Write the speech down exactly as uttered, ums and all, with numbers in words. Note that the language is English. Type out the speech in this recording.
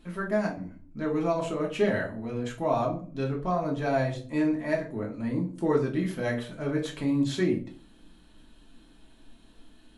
forgotten. There was also a chair with a squab that apologized inadequately for the defects of its cane seat.